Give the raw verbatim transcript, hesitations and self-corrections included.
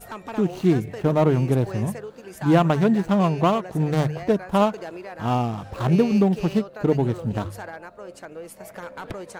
수시 전화로 연결해서 미얀마 현지 상황과 국내 쿠데타 아, 반대운동 소식 들어보겠습니다.